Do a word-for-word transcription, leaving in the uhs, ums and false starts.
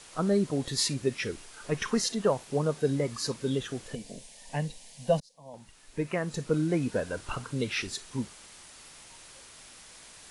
Unable to see the joke, I twisted off one of the legs of the little table, and, thus armed, began to belabour the pugnacious brute.